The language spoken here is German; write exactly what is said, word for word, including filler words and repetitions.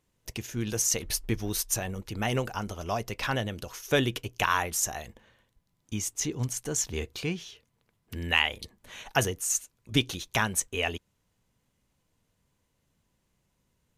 Das Gefühl, das Selbstbewusstsein und die Meinung anderer Leute kann einem doch völlig egal sein. Ist sie uns das wirklich? Nein. Also jetzt wirklich ganz ehrlich.